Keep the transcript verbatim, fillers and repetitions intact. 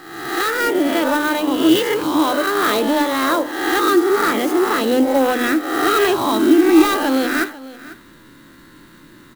เกิดวันอะไรของพี่ฉันขอไปตั้งหลายเดือนแล้วแล้วตอนฉันจ่ายแล้วฉันจ่ายเงินโอนนะแล้วทำไมขอพี่มันยากจังเลยฮะ